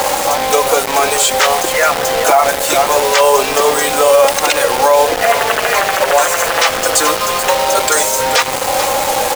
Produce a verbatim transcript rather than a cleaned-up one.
Look cause money strong. Yeah. Gotta keep a load, no reload, a hundred roll. A one, a two, a three.